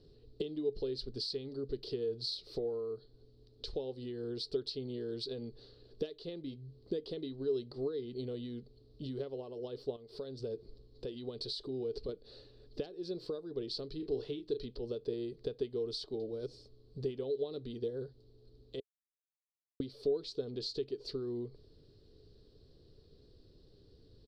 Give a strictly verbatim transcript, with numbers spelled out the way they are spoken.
into a place with the same group of kids for twelve years, thirteen years, and that can be that can be really great. You know, you you have a lot of lifelong friends that, that you went to school with, but that isn't for everybody. Some people hate the people that they that they go to school with. They don't want to be there. And we force them to stick it through